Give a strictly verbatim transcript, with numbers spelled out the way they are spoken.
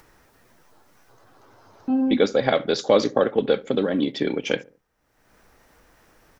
because they have this quasi-particle dip for the RenU two, which I